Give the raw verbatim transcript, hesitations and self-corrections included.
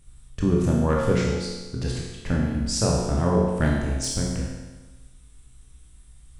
Two of them were officials, the district attorney himself and our old friend the inspector.